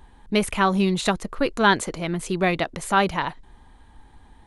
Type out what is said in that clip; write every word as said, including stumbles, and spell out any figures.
Miss Calhoun shot a quick glance at him as he rode up beside her.